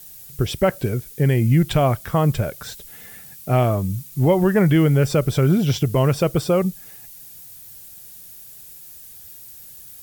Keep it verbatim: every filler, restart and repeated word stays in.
perspective in a Utah context. Um, what we're going to do in this episode, this is just a bonus episode.